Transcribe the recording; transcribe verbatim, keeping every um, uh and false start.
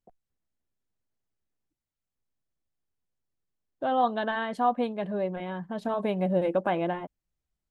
ก็ลองก็ได้ชอบเพลงกระเทยไหมอะถ้าชอบเพลงกระเทยก็ไปก็ได้